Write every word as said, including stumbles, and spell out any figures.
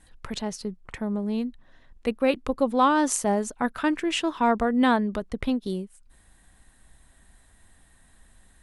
protested Tourmaline. The Great Book of Laws says our country shall harbor none but the Pinkies.